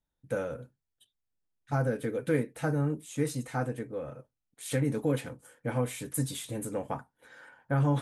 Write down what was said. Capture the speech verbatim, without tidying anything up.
的它的这个，对，它能学习它的这个审理的过程，然后使自己实现自动化。然后